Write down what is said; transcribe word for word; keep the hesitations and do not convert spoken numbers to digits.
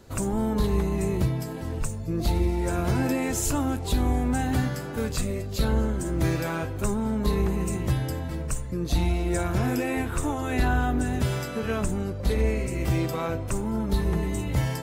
जिया रे सोचूं मैं तुझे चांद रातों में, जिया रे खोया मैं रहूं तेरी बातों में।